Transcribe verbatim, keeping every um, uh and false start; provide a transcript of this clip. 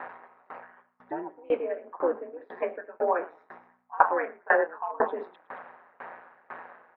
Student media includes a newspaper, The Voice, operated by the college's